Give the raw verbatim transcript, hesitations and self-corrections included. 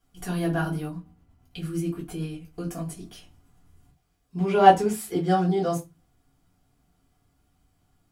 Victoria Bardio et vous écoutez Authentique. Bonjour à tous et bienvenue dans